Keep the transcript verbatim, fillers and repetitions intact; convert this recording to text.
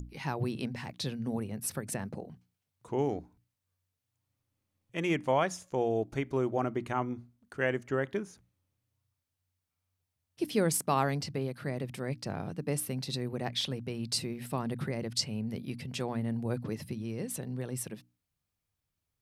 how we impacted an audience, for example. Cool. Any advice for people who want to become creative directors? If you're aspiring to be a creative director, the best thing to do would actually be to find a creative team that you can join and work with for years and really sort of